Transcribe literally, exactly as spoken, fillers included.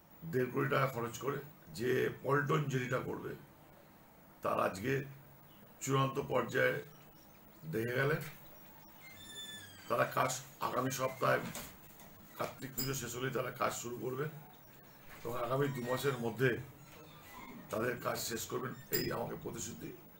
দেড় কোটি টাকা খরচ করে যে পল্টন জেরিটা করবে তার আজকে চূড়ান্ত পর্যায়ে দেখে গেলেন। তারা কাজ আগামী সপ্তাহে কার্তিক পুজো শেষ হলেই তারা কাজ শুরু করবেন এবং আগামী দু মাসের মধ্যে তাদের কাজ শেষ করবেন, এই আমাকে প্রতিশ্রুতি